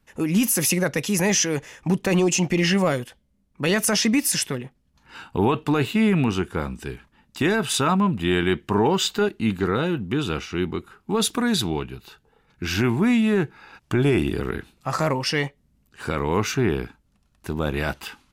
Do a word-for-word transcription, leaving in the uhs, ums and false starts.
Лица всегда такие, знаешь, будто они очень переживают. Боятся ошибиться, что ли? Вот плохие музыканты, те в самом деле просто играют без ошибок, воспроизводят. Живые плееры. А хорошие? Хорошие творят.